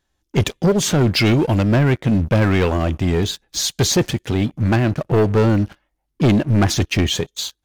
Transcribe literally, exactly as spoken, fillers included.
It also drew on American burial ideas, specifically Mount Auburn in Massachusetts.